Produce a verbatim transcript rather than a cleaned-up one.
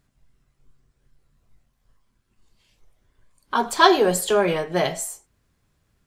I'll tell you a story of this.